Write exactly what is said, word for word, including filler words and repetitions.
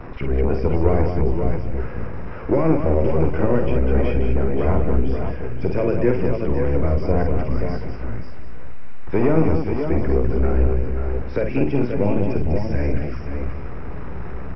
to the civil rights movement. One called for the current generation of young rappers to tell a different story about sacrifice. The youngest speaker of the night said he just wanted to be safe.